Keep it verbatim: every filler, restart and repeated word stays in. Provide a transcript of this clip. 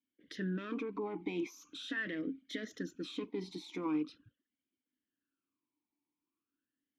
to Mandragore Base Shadow just as the ship is destroyed.